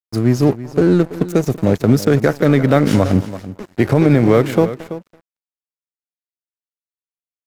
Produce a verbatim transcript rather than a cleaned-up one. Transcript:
sowieso alle Prozesse von euch. Da müsst ihr euch gar keine Gedanken machen. Wir kommen in den Workshop.